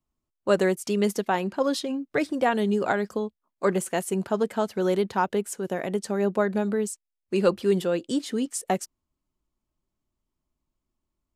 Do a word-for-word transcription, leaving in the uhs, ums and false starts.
Whether it's demystifying publishing, breaking down a new article, or discussing public health-related topics with our editorial board members, we hope you enjoy each week's expert.